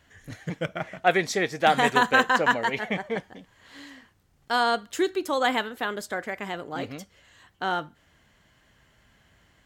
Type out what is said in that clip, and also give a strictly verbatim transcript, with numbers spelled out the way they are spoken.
I've inserted that middle bit, don't worry. uh, truth be told, I haven't found a Star Trek I haven't liked. Mm-hmm. Uh,